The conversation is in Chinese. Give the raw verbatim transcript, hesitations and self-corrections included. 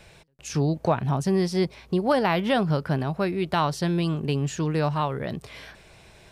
主管，甚至是你未来任何可能会遇到生命灵数六号人，